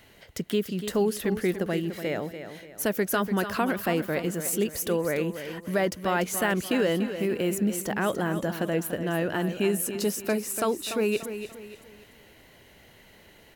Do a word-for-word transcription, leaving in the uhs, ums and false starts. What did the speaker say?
to give you tools to improve the way you feel. So, for example, my current favourite is A Sleep Story, read by Sam Heughan, who is Mister Outlander, for those that know, and his just very sultry...